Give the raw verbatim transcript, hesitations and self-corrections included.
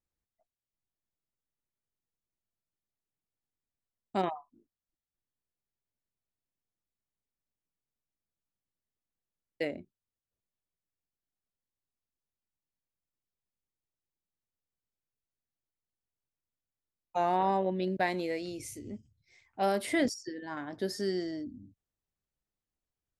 嗯，对，哦，我明白你的意思。呃，确实啦，就是